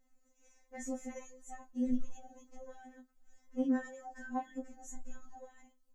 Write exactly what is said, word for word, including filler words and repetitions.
La sofferenza, il rimanere momento umano, rimane un cavallo che non sappiamo trovare.